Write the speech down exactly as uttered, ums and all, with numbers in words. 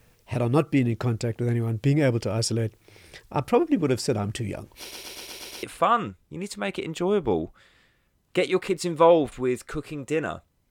had I not been in contact with anyone, being able to isolate, I probably would have said I'm too young. It's fun. You need to make it enjoyable. Get your kids involved with cooking dinner.